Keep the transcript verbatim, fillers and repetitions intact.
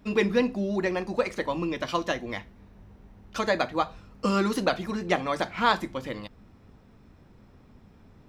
มึงเป็นเพื่อนกูดังนั้นกูก็ expect ว่ามึงจะเข้าใจกูไงเข้าใจแบบที่ว่าเออรู้สึกแบบที่กูรู้สึกอย่างน้อยสัก ห้าสิบเปอร์เซ็นต์ ไง